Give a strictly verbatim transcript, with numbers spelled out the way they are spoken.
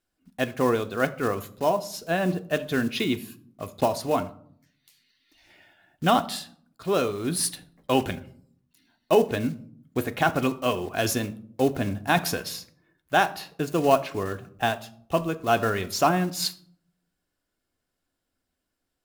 editorial director of PLOS and editor-in-chief of PLOS One. Not closed, open. Open with a capital O, as in open access. That is the watchword at Public Library of Science